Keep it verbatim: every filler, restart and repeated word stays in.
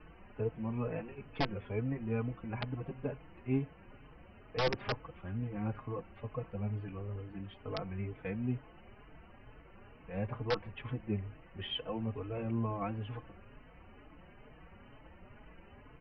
تالت مرة يعني كده فاهمني، اللي هي ممكن لحد ما تبدأ ايه هي بتفكر فاهمني، يعني هتاخد وقت تفكر طب انزل ولا منزلش طب اعمل ايه فاهمني، يعني هتاخد وقت تشوف الدنيا، مش اول ما تقول لها يلا عايز اشوفك